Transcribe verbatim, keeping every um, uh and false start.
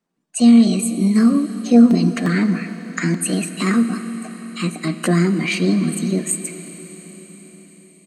There is no human drummer on this album, as a drum machine was used.